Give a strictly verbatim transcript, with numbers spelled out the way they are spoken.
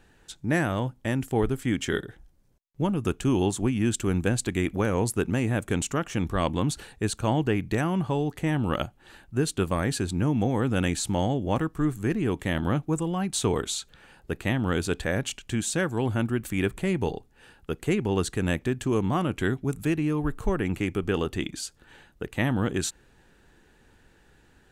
now and for the future. One of the tools we use to investigate wells that may have construction problems is called a downhole camera. This device is no more than a small waterproof video camera with a light source. The camera is attached to several hundred feet of cable. The cable is connected to a monitor with video recording capabilities. The camera is